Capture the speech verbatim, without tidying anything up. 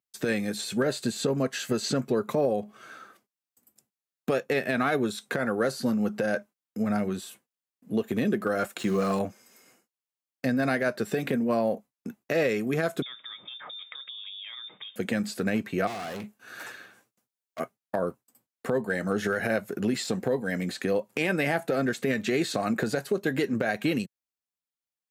thing. It's rest is so much of a simpler call. But, and I was kind of wrestling with that when I was looking into GraphQL. And then I got to thinking, well, A, we have to against an A P I. Our programmers or have at least some programming skill, and they have to understand JSON because that's what they're getting back anyway.